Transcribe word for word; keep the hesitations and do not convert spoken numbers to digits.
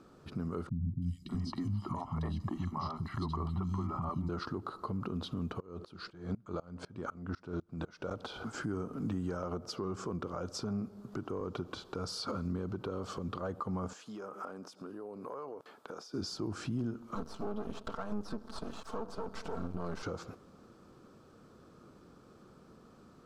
Ich nehme öffentlich auch mächtig mal einen Schluck aus der Pulle haben. Der Schluck kommt uns nun teuer zu stehen. Allein für die Angestellten der Stadt für die Jahre zwölf und dreizehn bedeutet das ein Mehrbedarf von drei Komma einundvierzig Millionen Euro. Das ist so viel, als würde ich dreiundsiebzig Vollzeitstellen neu schaffen.